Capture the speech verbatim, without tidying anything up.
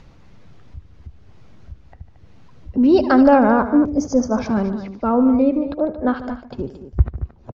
Wie andere Arten ist es wahrscheinlich baumlebend und nachtaktiv.